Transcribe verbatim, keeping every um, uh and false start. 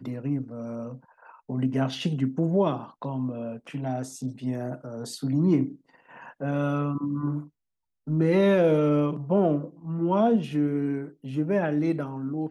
dérives euh, oligarchiques du pouvoir, comme euh, tu l'as si bien euh, souligné. Euh, mais euh, bon, moi, je, je vais aller dans l'autre